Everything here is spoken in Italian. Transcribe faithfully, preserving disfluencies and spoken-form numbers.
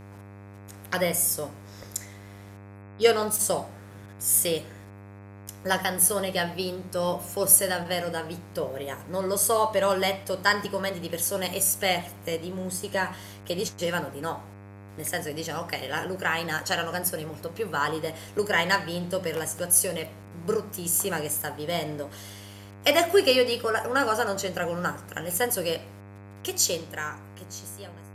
Adesso io non so se la canzone che ha vinto fosse davvero da Vittoria, non lo so, però ho letto tanti commenti di persone esperte di musica che dicevano di no, nel senso che dicevano ok, la- l'Ucraina, c'erano canzoni molto più valide, l'Ucraina ha vinto per la situazione bruttissima che sta vivendo. Ed è qui che io dico la- una cosa non c'entra con un'altra, nel senso che che c'entra che ci sia una